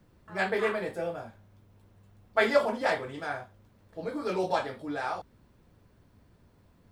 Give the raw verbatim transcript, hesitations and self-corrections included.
งั้นไปเรียกแมเนเจอร์มาไปเรียกคนที่ใหญ่กว่านี้มาผมไม่คุยกับโรบอทอย่างคุณแล้ว